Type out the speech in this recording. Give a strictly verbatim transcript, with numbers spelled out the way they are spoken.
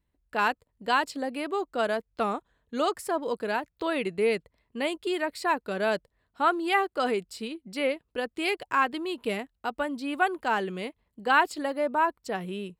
कात गाछ लगेबो करत तँ लोकसब ओकरा तोड़ि देत नहि की रक्षा करत। हम इएह कहैत छी जे प्रत्येक आदमीकेँ अपन जीवन कालमे गाछ लगयबाक चाही।